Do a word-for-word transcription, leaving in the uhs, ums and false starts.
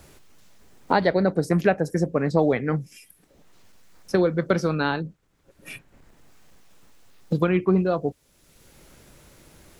Ah, ya cuando puesta en plata es que se pone eso bueno, se vuelve personal. Es bueno ir cogiendo de a poco.